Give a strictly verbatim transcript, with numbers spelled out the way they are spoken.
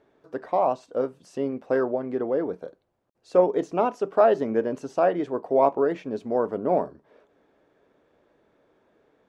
the cost of seeing player one get away with it. So it's not surprising that in societies where cooperation is more of a norm,